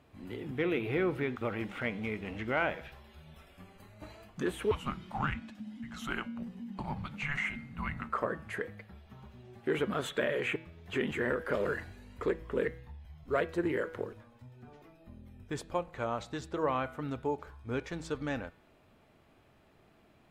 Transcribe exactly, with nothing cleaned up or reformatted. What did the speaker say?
Billy Hillville got in Frank Nugent's grave. This was a great example of a magician doing a card trick. Here's a mustache, change your hair color, click, click, right to the airport. This podcast is derived from the book Merchants of Manor.